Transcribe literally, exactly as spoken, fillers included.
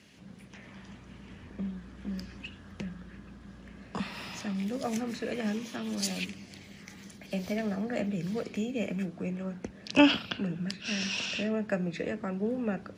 Xong lúc ông hâm sữa cho hắn xong rồi em thấy đang nóng rồi em để nguội tí để em ngủ quên luôn. À. Mở mắt ra, thế em cầm bình sữa cho con bú mà